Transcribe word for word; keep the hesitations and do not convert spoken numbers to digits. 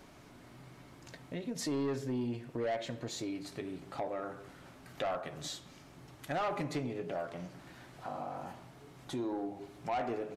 And you can see as the reaction proceeds, the color darkens. And that'll continue to darken uh, to, well, I did it